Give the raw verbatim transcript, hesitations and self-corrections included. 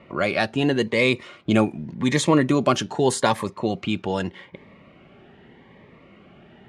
right? At the end of the day, you know, we just want to do a bunch of cool stuff with cool people, and